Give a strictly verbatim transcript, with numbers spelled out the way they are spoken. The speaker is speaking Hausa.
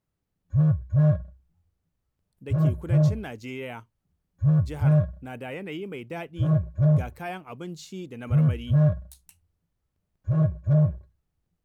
da ke kudancin Najeriya. Jihar na da yanayi mai daɗi ga kayan abinci da na marmari.